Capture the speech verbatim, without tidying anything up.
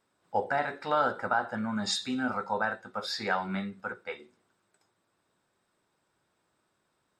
Opercle acabat en una espina recoberta parcialment per pell.